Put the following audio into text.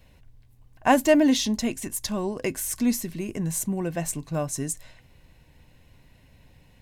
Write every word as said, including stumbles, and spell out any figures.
As demolition takes its toll exclusively in the smaller vessel classes,